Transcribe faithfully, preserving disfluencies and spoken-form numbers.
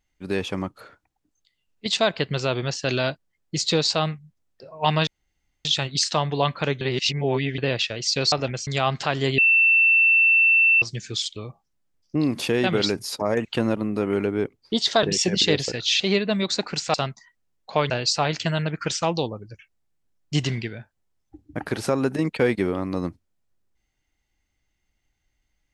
şehirde yaşamak. Hiç fark etmez abi. Mesela istiyorsan amacı yani İstanbul, Ankara gibi yaşayayım, o evde yaşa. İstiyorsan da mesela ya Antalya gibi az nüfuslu. Hmm, şey böyle Bilmiyorsun. sahil kenarında böyle bir Hiç fark şey istediğin evi şehri seç. yasak. Şehirde mi yoksa kırsalsan Konya, sahil kenarında bir kırsal da olabilir. Didim gibi. Ha, kırsal dediğin köy gibi anladım.